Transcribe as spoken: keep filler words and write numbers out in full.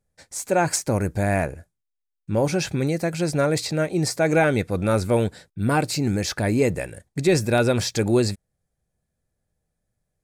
strachstory kropka p l. Możesz mnie także znaleźć na Instagramie pod nazwą Marcin Myszka jeden, gdzie zdradzam szczegóły z